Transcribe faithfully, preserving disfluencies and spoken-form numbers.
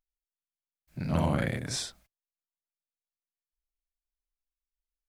noise,